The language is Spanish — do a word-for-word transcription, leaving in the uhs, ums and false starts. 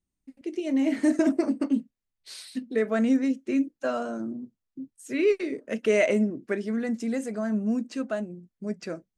¿Qué tiene? Le ponís distinto. Sí, es que, en, por ejemplo, en Chile se come mucho pan, mucho.